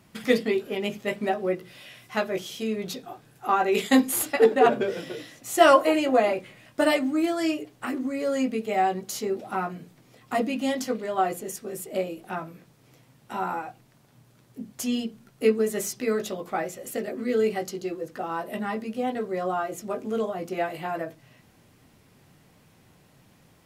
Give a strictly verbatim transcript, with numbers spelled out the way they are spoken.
going to be anything that would have a huge audience. and, um, so anyway, but I really, I really began to, um, I began to realize this was a um, uh, deep, it was a spiritual crisis, and it really had to do with God. And I began to realize what little idea I had of